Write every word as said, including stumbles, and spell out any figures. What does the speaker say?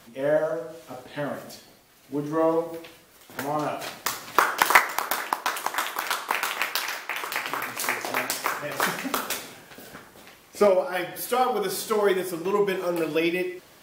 heir apparent. Woodrow, come on up. So I start with a story that's a little bit unrelated.